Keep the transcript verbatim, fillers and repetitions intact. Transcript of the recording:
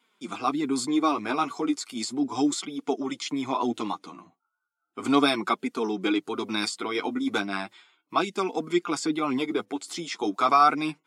I v hlavě dozníval melancholický zvuk houslí pouličního automatonu. V novém Kapitolu byly podobné stroje oblíbené. Majitel obvykle seděl někde pod stříškou kavárny